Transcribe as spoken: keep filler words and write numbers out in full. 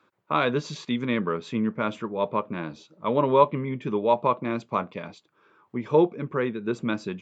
Hi, this is Stephen Ambrose, Senior Pastor at Wapak Naz. I want to welcome you to the Wapak Naz podcast. We hope and pray that this message